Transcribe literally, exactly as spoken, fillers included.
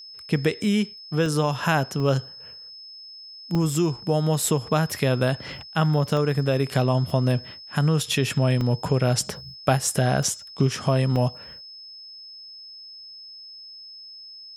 که به این وضاحت و وضوح با ما صحبت کرده، اما طوری که در این کلام خوندیم هنوز چشمای ما کور است، بسته است، گوشهای ما